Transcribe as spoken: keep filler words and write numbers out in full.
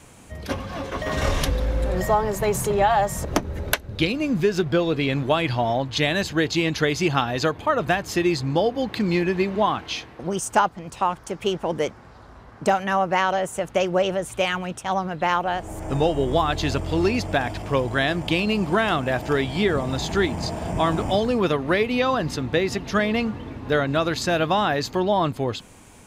As long as they see us. Gaining visibility in Whitehall, Janice Ritchie and Tracy Hayes are part of that city's mobile community watch. We stop and talk to people that don't know about us. If they wave us down, we tell them about us. The Mobile Watch is a police-backed program gaining ground after a year on the streets. Armed only with a radio and some basic training, they're another set of eyes for law enforcement.